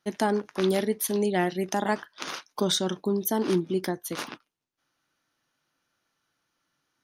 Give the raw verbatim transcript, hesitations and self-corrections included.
Bertan oinarritzen dira herritarrak ko-sorkuntzan inplikatzeko.